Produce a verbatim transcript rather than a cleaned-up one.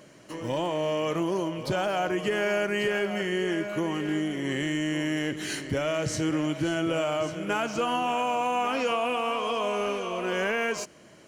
آرومتر گریه میکنی دست رو دلم نزار